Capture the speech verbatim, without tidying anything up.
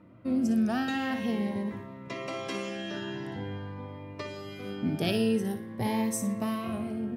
in my head. Days are passing by.